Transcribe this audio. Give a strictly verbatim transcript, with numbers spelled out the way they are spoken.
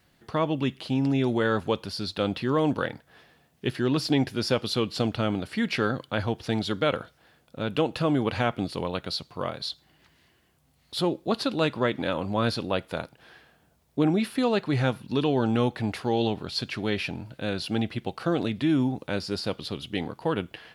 Probably keenly aware of what this has done to your own brain. If you're listening to this episode sometime in the future, I hope things are better. Uh, don't tell me what happens, though. I like a surprise. So what's it like right now, and why is it like that? When we feel like we have little or no control over a situation, as many people currently do as this episode is being recorded,